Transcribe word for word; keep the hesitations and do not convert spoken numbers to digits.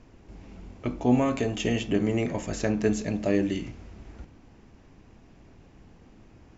A comma can change the meaning of A sentence entirely